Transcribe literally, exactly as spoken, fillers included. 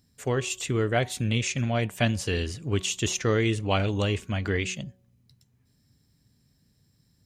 Forced to erect nationwide fences which destroys wildlife migration.